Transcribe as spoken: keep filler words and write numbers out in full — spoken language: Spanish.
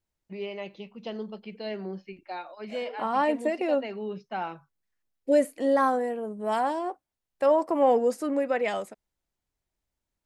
Bien, aquí escuchando un poquito de música. Oye, ¿a ti Ah, qué ¿en música serio? te gusta? Pues la verdad, tengo como gustos muy variados.